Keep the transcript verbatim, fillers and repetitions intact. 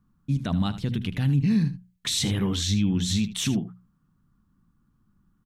ή τα μάτια του και κάνει «Ξέρω ζιου ζιτσού».